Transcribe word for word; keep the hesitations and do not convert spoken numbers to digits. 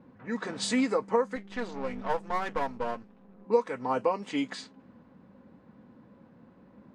You can see the perfect chiseling of my bum bum. Look at my bum cheeks.